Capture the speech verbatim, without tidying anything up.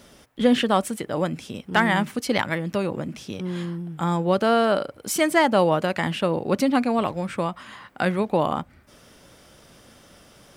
认识到自己的问题，当然夫妻两个人都有问题。嗯、呃，我的现在的我的感受，我经常跟我老公说，呃，如果